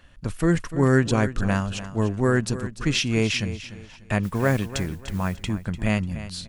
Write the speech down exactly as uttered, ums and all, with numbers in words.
The first words I pronounced were words of appreciation and gratitude to my two companions.